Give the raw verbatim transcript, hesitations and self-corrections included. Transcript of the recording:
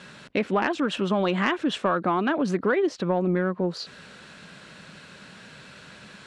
If Lazarus was only half as far gone, that was the greatest of all the miracles.